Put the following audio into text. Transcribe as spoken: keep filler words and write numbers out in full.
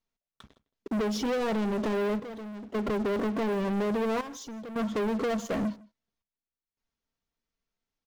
Desioaren eta dietaren arteko borrokaren ondorioa sintoma fobikoa zen.